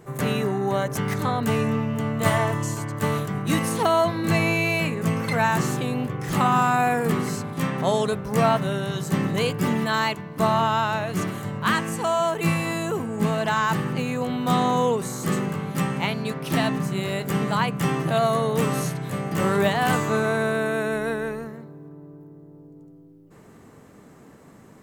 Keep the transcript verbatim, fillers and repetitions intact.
feel what's coming next. You told me of crashing cars, older brothers and late night bars. I told you what I feel most, and you kept it like a ghost forever.